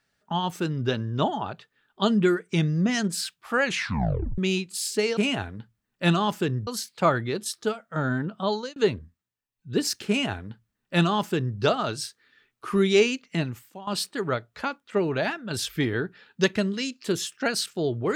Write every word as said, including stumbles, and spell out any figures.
often than not, under immense pressure, meet sales can and often does targets to earn a living. This can, and often does, create and foster a cutthroat atmosphere that can lead to stressful work